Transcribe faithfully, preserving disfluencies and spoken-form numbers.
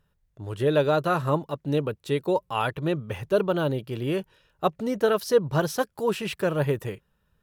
मुझे लगा था हम अपने बच्चे को आर्ट में बेहतर बनाने के लिए अपनी तरफ से भरसक कोशिश कर रहे थे।